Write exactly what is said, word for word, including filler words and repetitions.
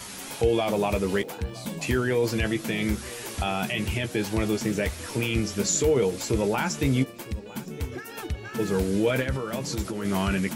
pull out a lot of the materials and everything. Uh, and hemp is one of those things that cleans the soil. So the last thing you or whatever else is going on in the